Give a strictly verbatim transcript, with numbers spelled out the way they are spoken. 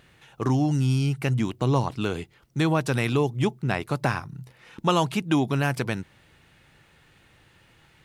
รู้งี้กันอยู่ตลอดเลยไม่ว่าจะในโลกยุคไหนก็ตามมาลองคิดดูก็น่าจะเป็น